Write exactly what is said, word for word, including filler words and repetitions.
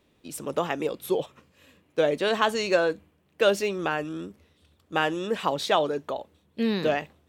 什么都还没有做。对，就是它是一个个性蛮蛮好笑的狗。嗯，对。